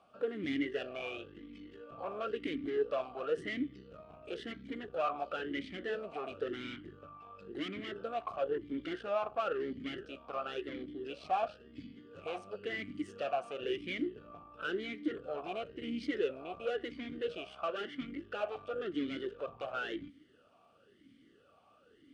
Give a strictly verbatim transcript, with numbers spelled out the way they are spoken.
কোনো ম্যানেজার নেই। অন্যদিকে গৌতম বলেছেন, এসব কোনো কর্মকাণ্ডের সাথে আমি জড়িত না। গণমাধ্যমে খবর প্রকাশ হওয়ার পর রোববার চিত্রনায়িকা অপু বিশ্বাস ফেসবুকে এক স্ট্যাটাসে লেখেন, আমি একজন অভিনেত্রী হিসেবে মিডিয়াতে কম বেশি সবার সঙ্গে কাজের জন্য যোগাযোগ করতে হয়।